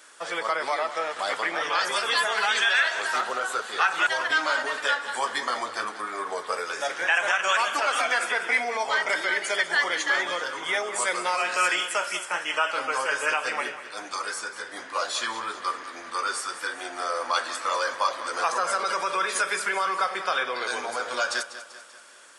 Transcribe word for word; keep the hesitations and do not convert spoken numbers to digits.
care vă arată mai primul bună să fie. Vorbim mai multe, vorbim mai multe lucruri în următoarele zile. Dar faptul că sunteți pe primul loc în preferințele bucureștenilor e un semnal. Doriți să fiți candidat în P S D la primărie. Îmi doresc să termin planșeul, îmi doresc să termin magistrala M patru de metro. Asta înseamnă că vă doriți să fiți primarul capitalei, domnule. În momentul acesta